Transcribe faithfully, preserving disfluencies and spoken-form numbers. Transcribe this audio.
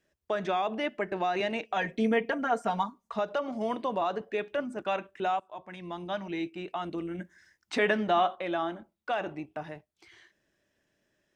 पंजाब के पटवारियों ने अल्टीमेटम का समा खत्म होने तो बाद कैप्टन सरकार खिलाफ अपनी मंगां नूं लेके आंदोलन छेड़न का ऐलान कर दिता है।